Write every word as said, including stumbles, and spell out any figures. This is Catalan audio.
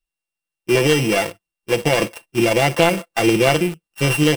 L'ovella, el porc i la vaca a l'hivern fes-les